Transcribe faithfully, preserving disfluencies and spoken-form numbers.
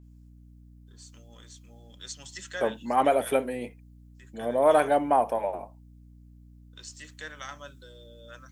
اسمه اسمه اسمه ستيف طب كاريل ما ستيف عمل كاريل افلام ايه؟ ستيف ما كاريل انا ولا اه. جمع طبعا. ستيف كاريل عمل آه، انا